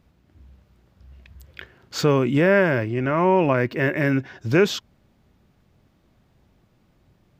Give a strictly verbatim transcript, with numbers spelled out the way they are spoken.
So yeah, you know, like and and this